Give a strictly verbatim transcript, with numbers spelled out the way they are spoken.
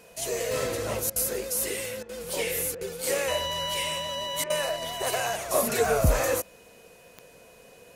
I'm living fast.